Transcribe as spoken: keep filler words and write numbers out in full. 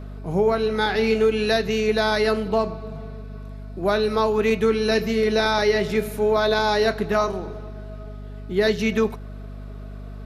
هو المعين الذي لا ينضب، والمورد الذي لا يجف ولا يكدر. يجد